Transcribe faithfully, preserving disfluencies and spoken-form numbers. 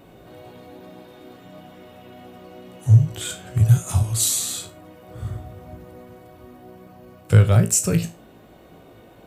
Und wieder aus. Bereits durch